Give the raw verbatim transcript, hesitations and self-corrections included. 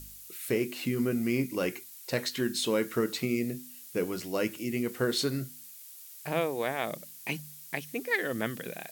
fake human meat, like textured soy protein that was like eating a person. Oh, wow. I, I think I remember that.